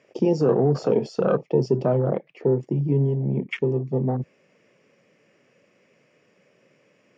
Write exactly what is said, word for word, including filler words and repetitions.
Keyser also served as a director of the Union Mutual of Vermont.